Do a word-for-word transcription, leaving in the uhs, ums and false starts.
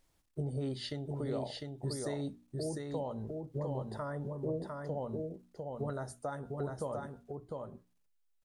In Haitian Creole, you say, you say, autumn, one more time, one more time, autumn, one last time, one last time, autumn.